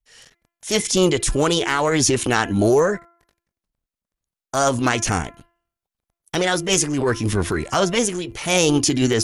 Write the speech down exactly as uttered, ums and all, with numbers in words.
fifteen to twenty hours, if not more, of my time. I mean, I was basically working for free. I was basically paying to do this